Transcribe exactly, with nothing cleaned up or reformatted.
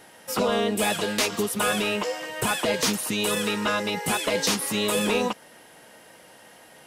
One, grab the ankles, mommy. Pop that juicy on me, mommy. Pop that juicy on me.